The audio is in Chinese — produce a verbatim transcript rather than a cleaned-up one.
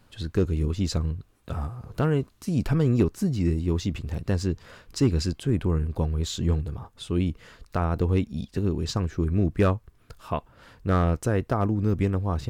就是各个游戏商啊、呃，当然自己他们也有自己的游戏平台，但是这个是最多人广为使用的嘛，所以大家都会以这个为上去为目标。好，那在大陆那边的话，现